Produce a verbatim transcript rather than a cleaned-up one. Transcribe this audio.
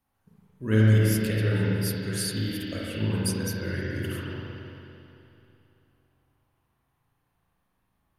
Rayleigh scattering is perceived by humans as very beautiful.